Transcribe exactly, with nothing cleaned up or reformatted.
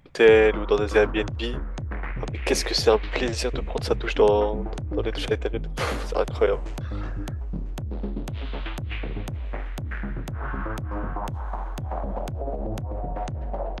hôtel ou dans des Airbnb. Ah, mais qu'est-ce que c'est un plaisir de prendre sa douche dans, dans les douches à l'italienne. C'est incroyable.